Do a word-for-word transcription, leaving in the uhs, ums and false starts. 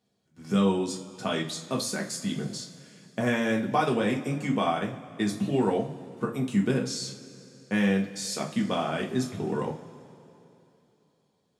those types of sex demons. And by the way, incubi is plural for incubus, and succubi is plural.